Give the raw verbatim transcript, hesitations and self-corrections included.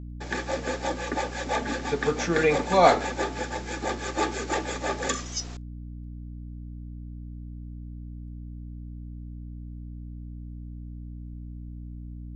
the protruding plug.